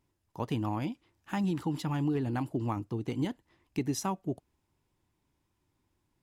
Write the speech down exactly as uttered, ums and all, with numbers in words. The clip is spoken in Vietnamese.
Có thể nói, hai nghìn không trăm hai mươi là năm khủng hoảng tồi tệ nhất kể từ sau cuộc